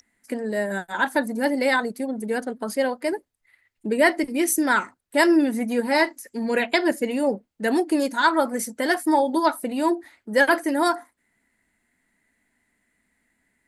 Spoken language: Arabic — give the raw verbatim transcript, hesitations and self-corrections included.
ال- عارفة الفيديوهات اللي هي على اليوتيوب، الفيديوهات القصيرة وكده، بجد بيسمع كم فيديوهات مرعبة في اليوم. ده ممكن يتعرض ل ستة آلاف موضوع في اليوم، لدرجة ان هو